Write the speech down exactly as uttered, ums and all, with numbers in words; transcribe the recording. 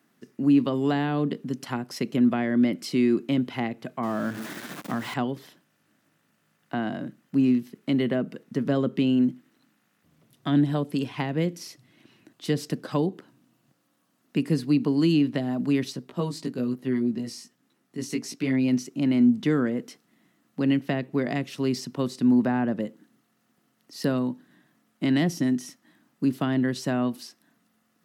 we've allowed the toxic environment to impact our our health. Uh, we've ended up developing unhealthy habits just to cope, because we believe that we are supposed to go through this this experience and endure it, when in fact we're actually supposed to move out of it. So, in essence, we find ourselves